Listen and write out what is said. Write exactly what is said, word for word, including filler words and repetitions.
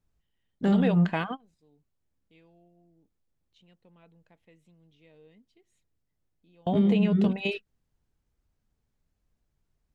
No meu Aham. caso, eu tinha tomado um cafezinho um dia antes e ontem eu Uhum. tomei